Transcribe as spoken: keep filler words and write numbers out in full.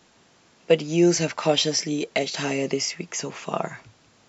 but yields have cautiously edged higher this week so far